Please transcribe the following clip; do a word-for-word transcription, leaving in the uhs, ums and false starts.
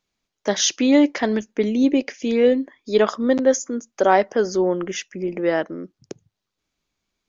Das Spiel kann mit beliebig vielen, jedoch mindestens drei Personen gespielt werden.